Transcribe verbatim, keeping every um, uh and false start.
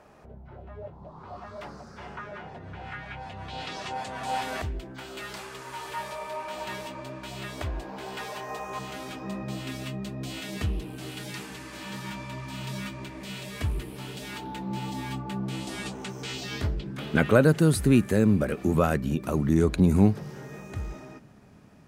Nakladatelství Témbr uvádí audioknihu